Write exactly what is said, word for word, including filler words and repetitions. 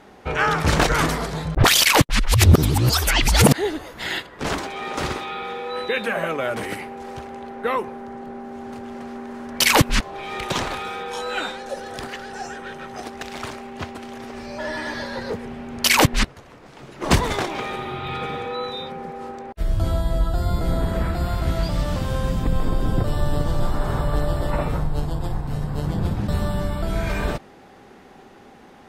Get the hell out of here. Go!